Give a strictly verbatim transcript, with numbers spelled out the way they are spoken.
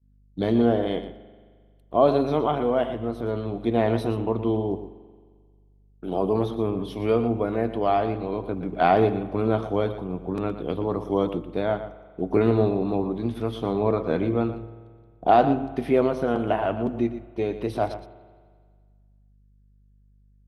مع ان اه زي نظام اهل واحد مثلا وكده، يعني مثلا برضو الموضوع مثلا صبيان وبنات وعادي، الموضوع كان بيبقى عادي ان كلنا اخوات، كنا كلنا يعتبر اخوات وبتاع، وكلنا مو- مولودين في نفس العمارة تقريبا. قعدت فيها مثلا لمدة تسع